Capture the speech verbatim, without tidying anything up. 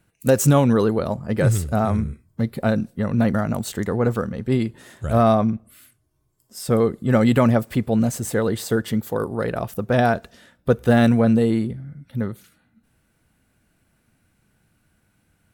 that's known really well, I guess. Mm-hmm. Um, like uh, you know, Nightmare on Elm Street or whatever it may be. Right. Um, so you know, you don't have people necessarily searching for it right off the bat, but then when they kind of